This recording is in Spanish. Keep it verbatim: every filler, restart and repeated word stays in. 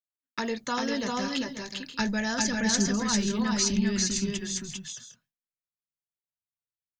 Alertado del ataque, del ataque Alvarado se apresuró a ir en auxilio de los suyos.